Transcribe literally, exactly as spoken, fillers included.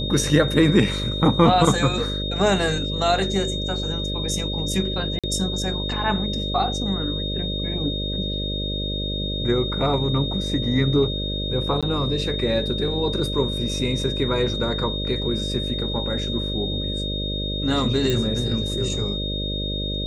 consegui aprender. Nossa, eu, mano, na hora que a gente tá fazendo fogo assim, eu consigo fazer, você não consegue. Cara, muito fácil, mano, muito tranquilo. Deu cabo, não conseguindo. Eu falo, não, deixa quieto. Eu tenho outras proficiências que vai ajudar qualquer coisa, você fica com a parte do fogo mesmo. Não, beleza, beleza, fechou.